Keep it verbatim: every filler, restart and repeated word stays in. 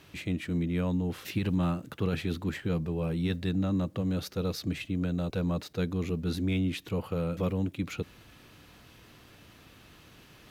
milionów. Firma, która się zgłosiła, była jedyna, natomiast teraz myślimy na temat tego, żeby zmienić trochę warunki przed